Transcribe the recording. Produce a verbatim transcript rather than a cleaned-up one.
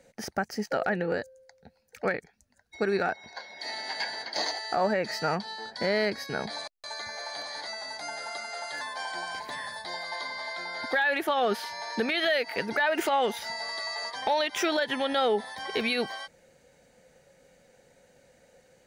Despacito, I knew it. Wait, what do we got? Oh, heck no. Heck no. Gravity Falls. The music. The Gravity Falls. Only a true legend will know if you